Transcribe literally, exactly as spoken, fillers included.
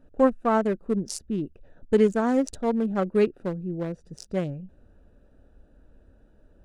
Poor father couldn't speak, but his eyes told me how grateful he was to stay.